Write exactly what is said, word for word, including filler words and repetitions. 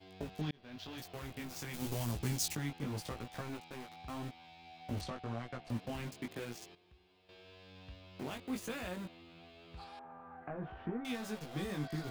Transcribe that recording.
hopefully eventually Sporting Kansas City will go on a win streak and we'll start to turn this thing around and we'll start to rack up some points because, like we said, as shitty as it's been through the